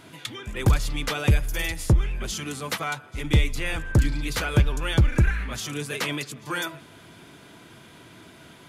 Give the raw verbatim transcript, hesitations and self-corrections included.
They watching me ball, I got fans. My shooters on fire, N B A Jam. You can get shot like a rim. My shooters, they aim at your brim.